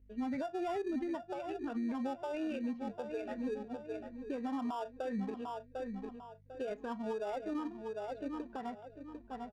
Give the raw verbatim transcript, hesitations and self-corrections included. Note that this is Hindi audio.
देखा तो यार मुझे लगता है हम लोगों को ही इनिशिएटिव लेना चाहिए कि अगर हम आजकल आजकल ऐसा हो रहा है तो हम हो रहा है तो करेक्ट करेक्ट